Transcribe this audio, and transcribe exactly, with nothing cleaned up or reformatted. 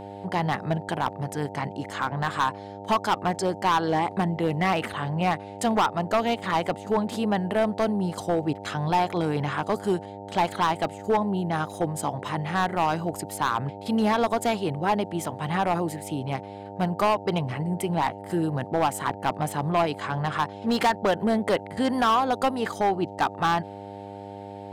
กันอะมันกลับมาเจอกันอีกครั้งนะคะพอกลับมาเจอกันและมันเดินหน้าอีกครั้งเนี่ยจังหวะมันก็คล้ายๆกับช่วงที่มันเริ่มต้นมีโควิดครั้งแรกเลยนะคะก็คือคล้ายๆกับช่วงมีนาคมสองพันห้าร้อยหกสิบสามทีนี้เราก็จะเห็นว่าในปีสองพันห้าร้อยหกสิบสี่เนี่ยมันก็เป็นอย่างนั้นจริงๆแหละคือเหมือนประวัติศาสตร์กลับมาซ้ำรอยอีกครั้งนะคะมีการเปิดเมืองเกิดขึ้นเนาะแล้วก็มีโควิดกลับมา